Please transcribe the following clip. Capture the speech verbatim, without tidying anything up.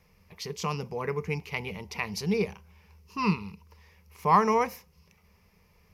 It sits on the border between Kenya and Tanzania. Hmm, far north?